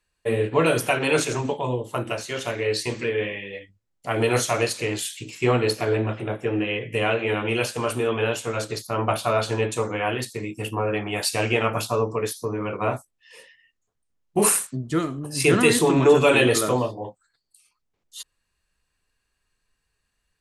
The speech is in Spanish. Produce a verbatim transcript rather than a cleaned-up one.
Eh, bueno, esta al menos es un poco fantasiosa, que siempre, eh, al menos sabes que es ficción, está en la imaginación de, de alguien. A mí las que más miedo me dan son las que están basadas en hechos reales, que dices, madre mía, si alguien ha pasado por esto de verdad, uf, Yo, yo no he sientes visto un muchas nudo en el películas. estómago.